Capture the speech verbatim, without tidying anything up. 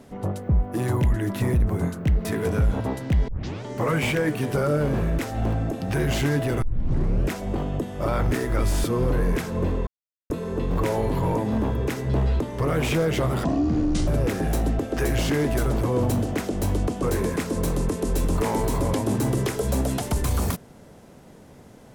И улететь бы всегда. Прощай, Китай, дышите, амиго, сори, go home. Прощай, Шанхай, дышите, ртом, go home.